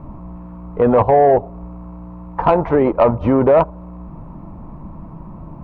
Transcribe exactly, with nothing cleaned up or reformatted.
in the whole country of Judah,